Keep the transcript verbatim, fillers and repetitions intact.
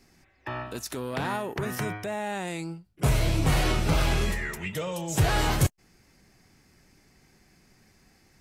Let's go out with a bang. Here we go.